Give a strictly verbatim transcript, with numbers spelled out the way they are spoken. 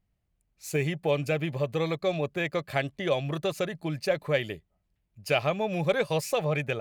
ସେହି ପଞ୍ଜାବୀ ଭଦ୍ରଲୋକ ମୋତେ ଏକ ଖାଣ୍ଟି ଅମୃତସରୀ କୁଲ୍‌ଚା ଖୁଆଇଲେ, ଯାହା ମୋ ମୁହଁରେ ହସ ଭରିଦେଲା।